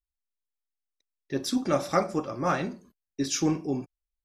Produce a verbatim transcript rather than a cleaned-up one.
Der Zug nach Frankfurt am Main ist schon um